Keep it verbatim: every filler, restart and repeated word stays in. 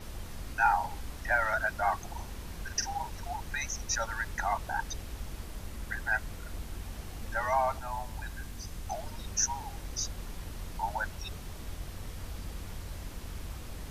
Now, Terra and Aqua, the two of you will face each other in combat. Remember, there are no winners, only truths. For when